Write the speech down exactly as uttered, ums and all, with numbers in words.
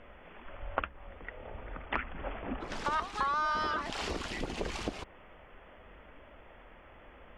Oh my gosh!